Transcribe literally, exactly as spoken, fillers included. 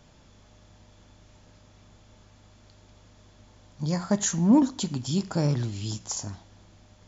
я хочу мультик дикая львица